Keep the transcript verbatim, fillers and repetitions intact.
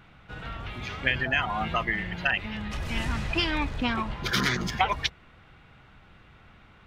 What you gonna do now on top of your tank?